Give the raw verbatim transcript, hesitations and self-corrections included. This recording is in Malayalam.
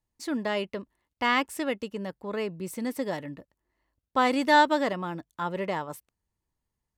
കാശുണ്ടായിട്ടും ടാക്സ് വെട്ടിക്കുന്ന കുറെ ബിസിനസുകാരുണ്ട്; പരിതാപകരമാണ് അവരുടെ അവസ്ഥ.